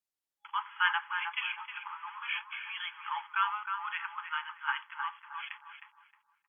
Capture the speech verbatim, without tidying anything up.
Trotz seiner politisch und ökonomisch schwierigen Aufgabe wurde er von seinen Zeitgenossen geschätzt.